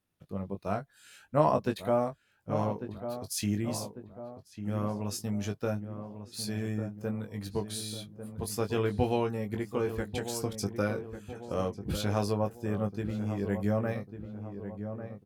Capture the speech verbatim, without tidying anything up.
nebo tak. No a teďka No, teďka, od Series no, vlastně můžete si ten Xbox v podstatě libovolně, kdykoliv, jak čas to chcete, přehazovat ty jednotlivé regiony